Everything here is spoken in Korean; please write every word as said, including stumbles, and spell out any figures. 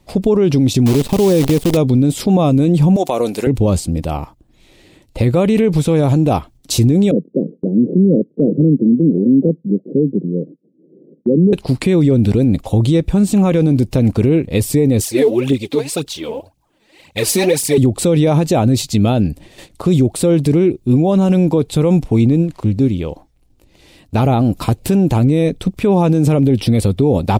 후보를 중심으로 서로에게 쏟아붓는 수많은 혐오 발언들을 보았습니다. 대가리를 부숴야 한다, 지능이 없다, 양심이 없다 하는 등등 온갖 욕설들이요. 몇몇 국회의원들은 거기에 편승하려는 듯한 글을 에스엔에스에 올리기도 했었지요. 에스엔에스에 욕설이야 하지 않으시지만 그 욕설들을 응원하는 것처럼 보이는 글들이요. 나랑 같은 당에 투표하는 사람들 중에서도 나쁜